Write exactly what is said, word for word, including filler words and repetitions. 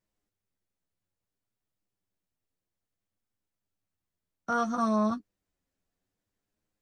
อ๋อฮะ